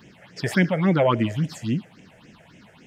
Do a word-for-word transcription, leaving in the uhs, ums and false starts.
C'est simplement d'avoir des outils